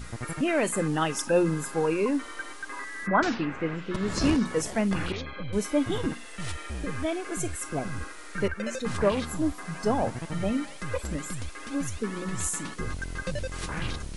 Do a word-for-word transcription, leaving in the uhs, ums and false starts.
Here are some nice bones for you. One of these visitors assumed this friendly gift was for him, but then it was explained that Mister Goldsmith's dog named Christmas was feeling seasick.